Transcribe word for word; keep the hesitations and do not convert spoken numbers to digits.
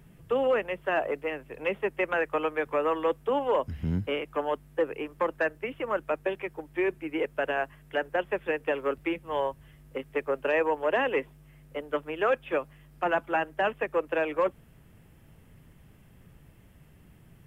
tuvo en esa en ese tema de Colombia-Ecuador, lo tuvo uh-huh. eh, como te, importantísimo el papel que cumplió y pidió para plantarse frente al golpismo este, contra Evo Morales en dos mil ocho, para plantarse contra el golpe